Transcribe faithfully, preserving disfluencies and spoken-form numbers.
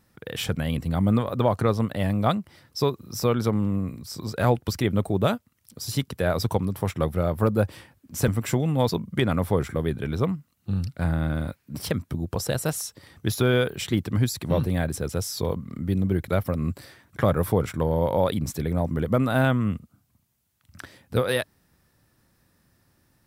skjønner jeg ingenting av, men det var akkurat som en gang, så, så liksom, så jeg holdt på å skrive noe kode, så kikket jeg, og så kom det et forslag fra, for det samme funksjon, og så begynner den å foreslå videre, liksom. Mm. Uh, kjempegod på C S S. Hvis du sliter med å huske hva mm. ting er i C S S, så begynn å bruke det, for den klarer å foreslå og innstillinger og alt mulig. Men um, det var... Jeg,